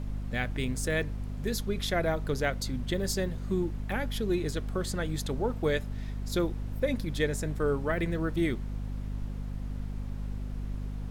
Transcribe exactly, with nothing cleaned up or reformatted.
That being said, this week's shout out goes out to Jennison, who actually is a person I used to work with, so thank you, Jennison, for writing the review.